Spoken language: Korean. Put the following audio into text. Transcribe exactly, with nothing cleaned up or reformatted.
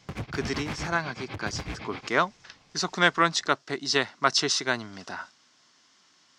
그들이 사랑하기까지 듣고 올게요. 이석훈의 브런치 카페 이제 마칠 시간입니다.